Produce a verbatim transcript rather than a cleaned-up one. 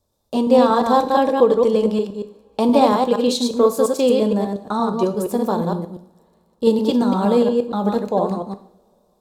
എൻ്റെ ആധാർ കാർഡ് കൊടുത്തില്ലെങ്കിൽ എൻ്റെ ആപ്ലിക്കേഷൻ പ്രോസസ് ചെയ്യില്ലെന്ന് ആ ഉദ്യോഗസ്ഥൻ പറഞ്ഞു. എനിക്ക് നാളെ അവിടെ പോകണം.